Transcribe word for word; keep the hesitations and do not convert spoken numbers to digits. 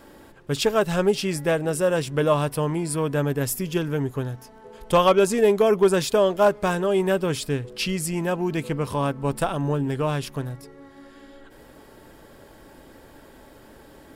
و چقدر همه چیز در نظرش بلاهت‌آمیز و دم دستی جلوه می کند. تا قبل از این انگار گذشته آنقدر پهنایی نداشته، چیزی نبوده که بخواهد با تأمل نگاهش کند.